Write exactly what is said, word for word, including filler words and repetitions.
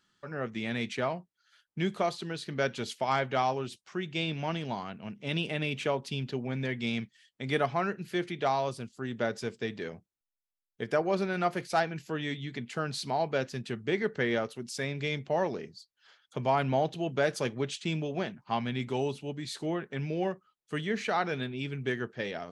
partner of the N H L. New customers can bet just five dollars pre-game money line on any N H L team to win their game and get one hundred fifty dollars in free bets if they do. If that wasn't enough excitement for you, you can turn small bets into bigger payouts with same-game parlays. Combine multiple bets like which team will win, how many goals will be scored, and more for your shot at an even bigger payout.